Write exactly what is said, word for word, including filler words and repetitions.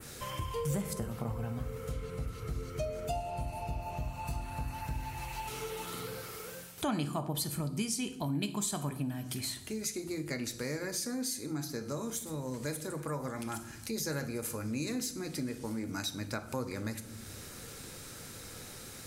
Δεύτερο πρόγραμμα. Τον ήχο απόψε φροντίζει ο Νίκος Σαβοργινάκης. Κυρίες και κύριοι, καλησπέρα σας. Είμαστε εδώ στο δεύτερο πρόγραμμα της ραδιοφωνίας με την εκπομπή μας με τα πόδια μέχρι